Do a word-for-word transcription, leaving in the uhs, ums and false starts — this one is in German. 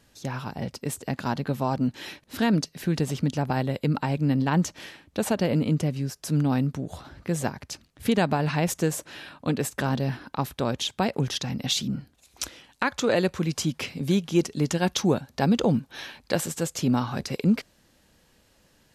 Jahre alt ist er gerade geworden. Fremd fühlt er sich mittlerweile im eigenen Land. Das hat er in Interviews zum neuen Buch gesagt. Federball heißt es und ist gerade auf Deutsch bei Ullstein erschienen. Aktuelle Politik. Wie geht Literatur damit um? Das ist das Thema heute in